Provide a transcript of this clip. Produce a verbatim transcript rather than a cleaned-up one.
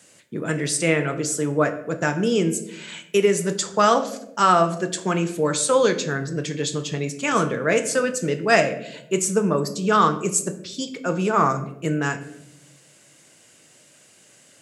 you understand obviously what, what that means. It is the twelfth of the twenty-four solar terms in the traditional Chinese calendar, right? So it's midway. It's the most yang. It's the peak of yang in that